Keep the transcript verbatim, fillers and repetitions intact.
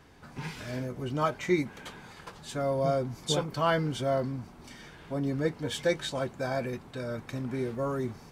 and it was not cheap. So uh, sometimes um, when you make mistakes like that, it uh, can be a very